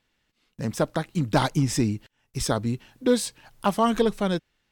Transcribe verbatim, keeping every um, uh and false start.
Neem saptak in da in se, isabi. Dus afhankelijk van het